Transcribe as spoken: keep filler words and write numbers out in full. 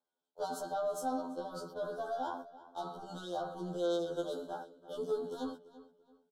La sacaba solo, que no se puede cargar, al punto de, al punto de, de venta. Entonces,